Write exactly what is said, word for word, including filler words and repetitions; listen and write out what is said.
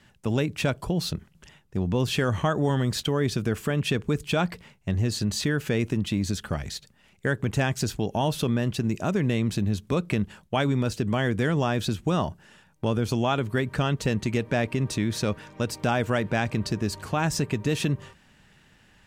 the late Chuck Colson. They will both share heartwarming stories of their friendship with Chuck and his sincere faith in Jesus Christ. Eric Metaxas will also mention the other names in his book and why we must admire their lives as well. Well, there's a lot of great content to get back into, so let's dive right back into this classic edition